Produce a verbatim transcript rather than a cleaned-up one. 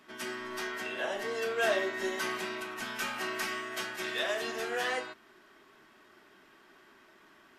Did I do the right thing? Did I do the right thing?